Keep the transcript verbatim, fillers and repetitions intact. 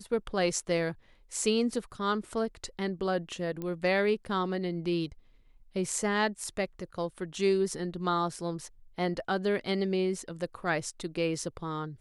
were placed there, scenes of conflict and bloodshed were very common indeed, a sad spectacle for Jews and Moslems and other enemies of the Christ to gaze upon.